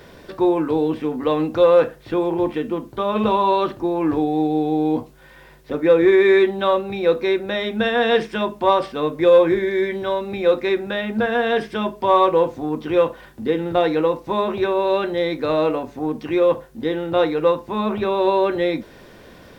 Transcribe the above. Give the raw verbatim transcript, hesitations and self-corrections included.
Kuuluu Sublonka, surutsetut talos kuuluu. Sabia hynna mioke mei messa pa, sabia hynna mioke mei messa pa lo futrio, den la lo forio nega lo futrio, den la lo forio nega.